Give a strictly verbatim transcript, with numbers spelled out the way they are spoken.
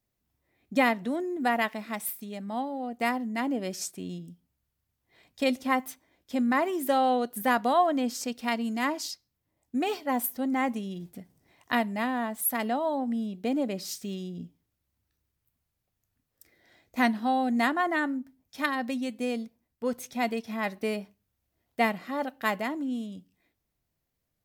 گردون ورق هستی ما در ننوشتی. کلکت که مریزاد زبان شکرینش، مهر از تو ندید ارنه سلامی بنوشتی. تنها نه منم کعبه دل بتکده کرده، در هر قدمی